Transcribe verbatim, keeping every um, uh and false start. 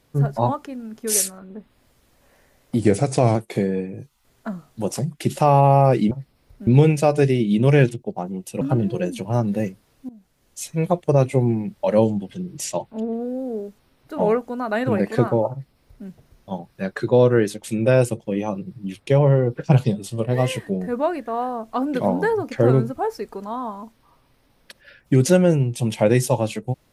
자, 아, 정확히는 기억이 안 나는데. 이게 살짝 그, 어, 뭐지? 기타 음. 입문자들이 이 노래를 듣고 많이 들어하는 노래 중 음. 하나인데, 음. 생각보다 좀 어려운 부분이 있어. 오, 좀 어, 어렵구나. 난이도가 근데 있구나. 그거, 응. 어, 내가 그거를 이제 군대에서 거의 한 육 개월 가량 연습을 해가지고, 대박이다. 아, 근데 어, 군대에서 기타 결국 연습할 수 있구나. 요즘은 좀 잘 돼 있어가지고,